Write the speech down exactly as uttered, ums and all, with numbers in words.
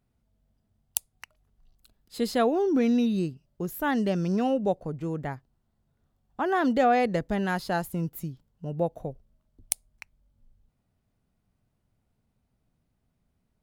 Hyehyɛ wo mmere no yie osiane menye wo bɔkɔdwo da. Onam dɛ ɔyɛ dɛpɛ na ahyɛ ase nti mo bɔkɔ.